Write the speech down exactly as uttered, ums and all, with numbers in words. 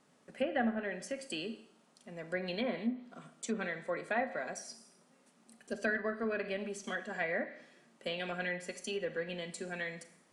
We pay them one hundred sixty, and they're bringing in two hundred forty-five for us. The third worker would again be smart to hire, paying them one hundred sixty, they're bringing in two hundred